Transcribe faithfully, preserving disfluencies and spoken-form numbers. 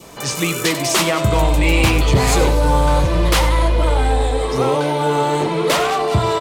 Just leave, baby, see, I'm gon' need you too.